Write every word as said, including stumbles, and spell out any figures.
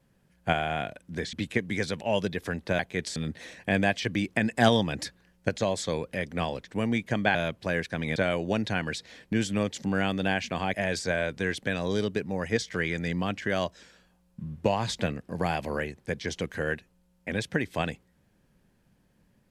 uh, this because of all the different packets, and and that should be an element that's also acknowledged. When we come back, uh, players coming in, uh, one-timers, news and notes from around the National Hockey, as uh, there's been a little bit more history in the Montreal-Boston rivalry that just occurred, and it's pretty funny.